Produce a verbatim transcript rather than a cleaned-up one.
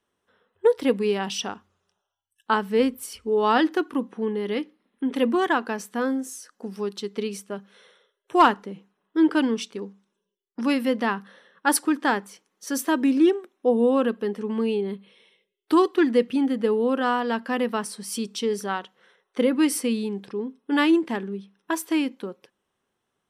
Nu trebuie așa. Aveți o altă propunere? Întrebă Ragastans cu voce tristă. Poate, încă nu știu. Voi vedea. Ascultați, să stabilim o oră pentru mâine. Totul depinde de ora la care va sosi Cezar. Trebuie să intru înaintea lui. Asta e tot.